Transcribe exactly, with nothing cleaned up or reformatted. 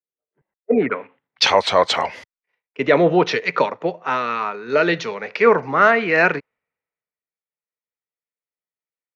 Danilo, Ciao, ciao, ciao. che diamo voce e corpo alla legione che ormai è arri